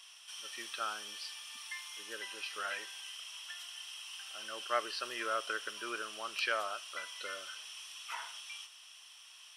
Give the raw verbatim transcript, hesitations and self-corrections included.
a few times to get it just right. I know probably some of you out there can do it in one shot, but uh,